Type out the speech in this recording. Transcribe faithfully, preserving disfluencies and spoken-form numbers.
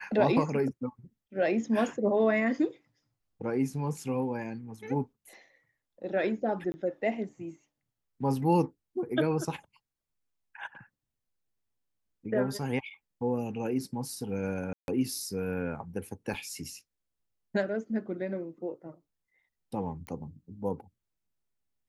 ما هو رئيس رئيس دولة. رئيس مصر هو يعني. رئيس مصر هو يعني، مظبوط. الرئيس عبد الفتاح السيسي. مظبوط، إجابة صح. إجابة تمام. صحيح، هو الرئيس مصر آه، رئيس آه، عبد الفتاح السيسي. راسنا كلنا من فوق طبعا. طبعا طبعا، بابا.